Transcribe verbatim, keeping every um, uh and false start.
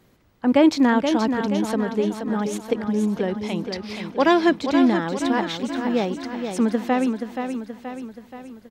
I'm going to now going try to putting in some of the nice thick moon glow paint. What I hope to do now is to actually create some of the very